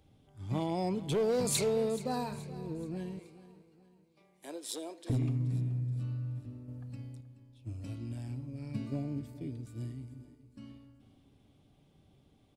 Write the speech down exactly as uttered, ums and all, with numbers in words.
On the dresser by the rain, and it's empty. So right now I won't feel a thing.